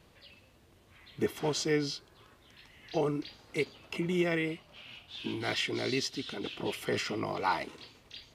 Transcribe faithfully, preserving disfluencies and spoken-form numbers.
the forces on a clearly nationalistic and professional line.